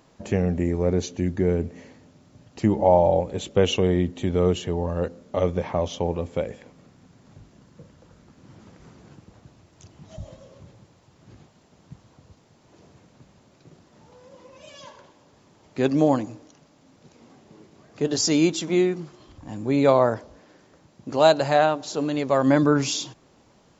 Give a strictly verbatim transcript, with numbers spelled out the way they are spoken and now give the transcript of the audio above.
opportunity, let us do good to all, especially to those who are of the household of faith. Good morning. Good to see each of you, and we are glad to have so many of our members